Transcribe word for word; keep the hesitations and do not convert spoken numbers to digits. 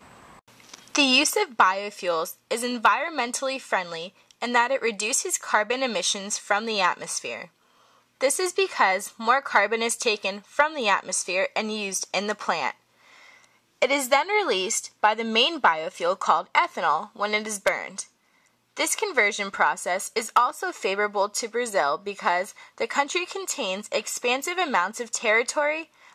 The use of biofuels is environmentally friendly in that it reduces carbon emissions from the atmosphere. This is because more carbon is taken from the atmosphere and used in the plant. It is then released by the main biofuel called ethanol when it is burned. This conversion process is also favorable to Brazil because the country contains expansive amounts of territory,